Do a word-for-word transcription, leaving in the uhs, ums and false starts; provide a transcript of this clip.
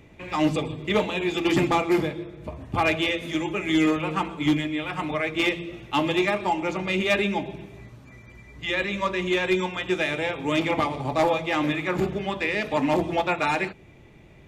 Council, even my resolution part of Paragate, European Union, American Congress of my hearing of hearing of the hearing of my desire, Rohingya Hota, American Hukumote, or no Hukumota direct.